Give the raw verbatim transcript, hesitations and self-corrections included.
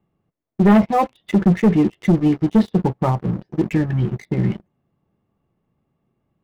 that helped to contribute to the logistical problems that Germany experienced.